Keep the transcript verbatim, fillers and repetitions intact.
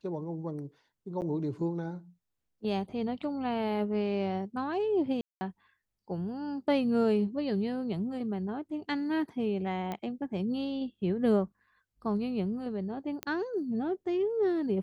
chứ bằng ngôn bằng cái ngôn ngữ địa phương nè. Dạ thì nói chung là về nói thì cũng tùy người, ví dụ như những người mà nói tiếng Anh á, thì là em có thể nghe hiểu được, còn như những người mà nói tiếng Ấn, nói tiếng ờ, địa